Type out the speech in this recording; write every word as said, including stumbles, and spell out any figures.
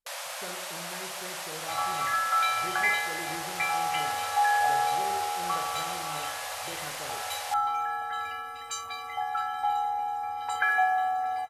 सन उन्नीस सौ चौरासी में ब्रिटिश टेलीविजन श्रृंखला the jewel in the crown में देखा करो।